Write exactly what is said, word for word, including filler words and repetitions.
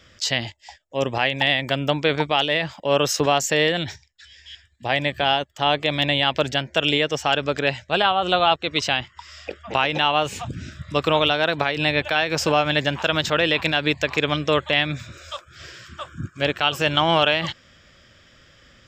अच्छे हैं। और भाई ने गंदम पे भी पाले और सुबह से भाई ने कहा था कि मैंने यहाँ पर जंतर लिए तो सारे बकरे, भले आवाज़ लगा आपके पीछे आए, भाई ने आवाज़ बकरों को लगा रहा। भाई ने कहा है कि सुबह मैंने जंतर में छोड़े, लेकिन अभी तकरीबन तो टाइम मेरे ख्याल से नौ हो रहे हैं।